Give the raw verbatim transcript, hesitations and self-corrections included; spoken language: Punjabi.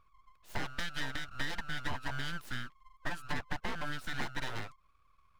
ਸਾਡੀ ਜਿਹੜੀ ਡੇਢ ਬੀਘਾ ਜ਼ਮੀਨ ਸੀ, ਉਸ ਦਾ ਪਤਾ ਨਹੀਂ ਸੀ ਲੱਗ ਰਿਹਾ।